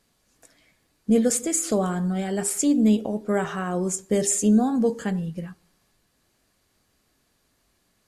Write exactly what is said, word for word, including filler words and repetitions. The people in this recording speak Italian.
Nello stesso anno è alla Sydney Opera House per "Simon Boccanegra".